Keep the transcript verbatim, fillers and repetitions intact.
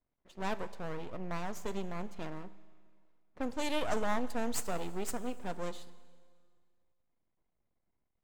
Laboratory in Miles City, Montana, completed a long-term study recently published